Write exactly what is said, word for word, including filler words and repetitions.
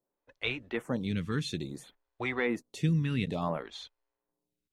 eight different universities. We raised two million dollars.